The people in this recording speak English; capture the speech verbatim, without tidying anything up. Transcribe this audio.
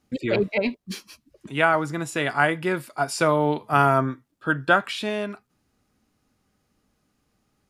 you. Yeah, I was gonna say I give uh, so um, production.